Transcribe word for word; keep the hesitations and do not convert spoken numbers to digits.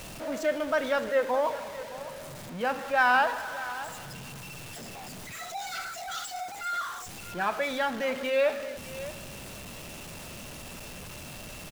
question number F देखो, F क्या है, यहाँ पे एफ देखिए,